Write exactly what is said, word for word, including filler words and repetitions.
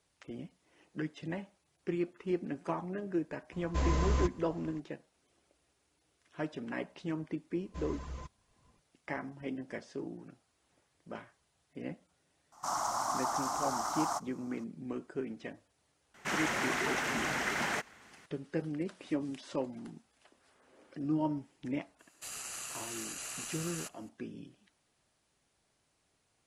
thì đôi chân này priệp thiệp là con nó cứ ta nhom tí mũi đôi đông nâng chân hai chấm này nhom tí pí đôi cam hay nâng cả su bà thì đấy nó không thom chết dùng mình mở khơi chân priệp thiệp tâm tâm nít nhom sông nuông nè ai dối ông bì